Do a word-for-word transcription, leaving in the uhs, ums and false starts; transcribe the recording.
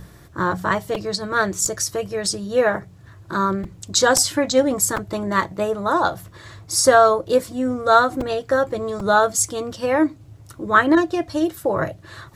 uh, five figures a month, six figures a year, um, just for doing something that they love. So if you love makeup and you love skincare, why not get paid for it?